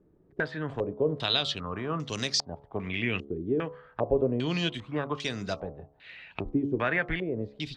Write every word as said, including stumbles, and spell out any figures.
Πρόταση χωρικών θαλάσσιων ορίων των έξι ναυτικών μιλίων στο Αιγαίο από τον Ιούνιο του χίλια εννιακόσια ενενήντα πέντε. Αυτή η σοβαρή απειλή ενισχύθηκε